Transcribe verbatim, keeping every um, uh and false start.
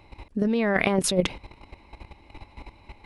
The mirror answered,